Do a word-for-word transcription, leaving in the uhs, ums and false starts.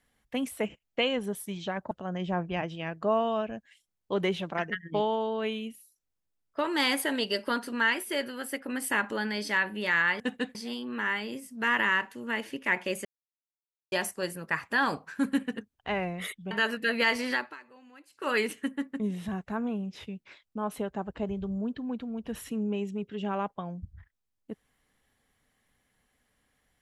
Tem certeza se já com planejar a viagem agora ou deixa para depois? Começa, amiga. Quanto mais cedo você começar a planejar a viagem, mais barato vai ficar. Que aí você tem as coisas no cartão, É, a bem, data da viagem já pagou um monte de coisa. exatamente. Nossa, eu tava querendo muito, muito, muito assim mesmo ir pro Jalapão.